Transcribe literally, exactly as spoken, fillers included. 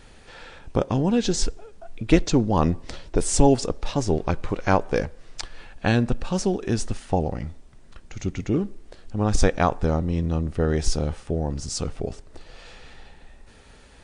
But I want to just get to one that solves a puzzle I put out there. And the puzzle is the following. And when I say out there, I mean on various uh, forums and so forth.